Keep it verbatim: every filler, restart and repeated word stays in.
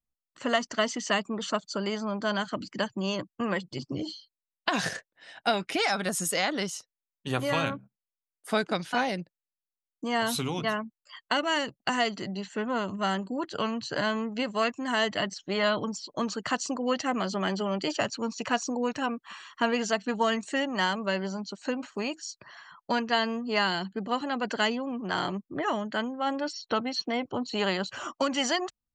vielleicht dreißig Seiten geschafft zu lesen und danach habe ich gedacht: „Ne, möchte ich nicht.“ Ach, okay, aber das ist ehrlich. Ja, voll. Ja. Vollkommen fein. Ja, Absolut. ja. Aber halt, die Filme waren gut und, ähm, wir wollten halt, als wir uns unsere Katzen geholt haben, also mein Sohn und ich, als wir uns die Katzen geholt haben, haben wir gesagt, wir wollen Filmnamen, weil wir sind so Filmfreaks. Und dann, ja, wir brauchen aber drei Jugendnamen. Ja, und dann waren das Dobby, Snape und Sirius. Und sie sind